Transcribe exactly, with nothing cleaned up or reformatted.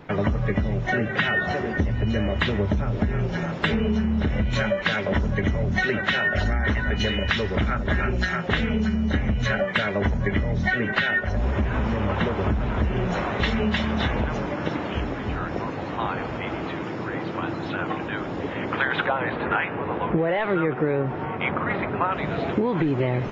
I don't what they call fleet collar. Stepping in my flow of power. Top dollar, what they call fleet collar. Stepping in my flow of power. Top dollar, what they call fleet collar. Stepping in my flow of power. High of eighty-two degrees by this afternoon. Clear skies tonight with a low. Whatever your groove. Increasing cloudiness. We'll be there.